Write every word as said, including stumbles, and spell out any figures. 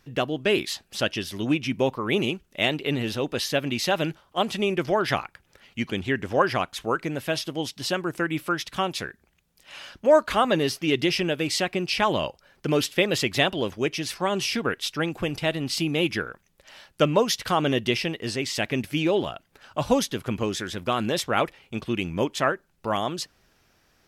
double bass, such as Luigi Boccherini and, in his Opus seventy-seven, Antonin Dvorak. You can hear Dvorak's work in the festival's December thirty-first concert. More common is the addition of a second cello, the most famous example of which is Franz Schubert's String Quintet in C major. The most common addition is a second viola. A host of composers have gone this route, including Mozart, Brahms,